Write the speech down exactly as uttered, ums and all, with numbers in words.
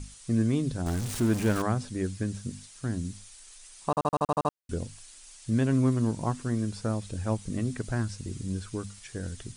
In the meantime, through the generosity of Vincent's friends, hospitals were built, and men and women were offering themselves to help in any capacity in this work of charity.